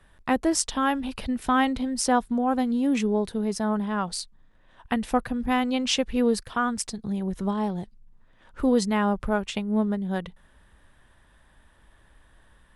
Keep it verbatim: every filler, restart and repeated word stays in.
At this time he confined himself more than usual to his own house, and for companionship he was constantly with Violet, who was now approaching womanhood.